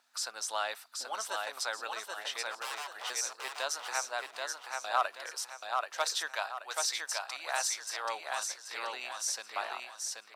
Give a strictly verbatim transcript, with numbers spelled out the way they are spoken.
in his life. One of the things I really appreciate is it doesn't have that it doesn't have biotic taste. Biotic. Trust your gut with Trust your gut. D S zero one daily symbiotic.